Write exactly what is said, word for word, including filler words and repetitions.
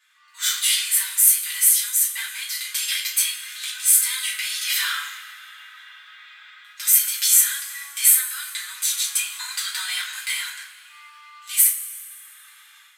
Aujourd'hui, les avancées de la science permettent de décrypter les mystères du pays des pharaons. Dans cet épisode, des symboles de l'Antiquité entrent dans l'ère moderne. Les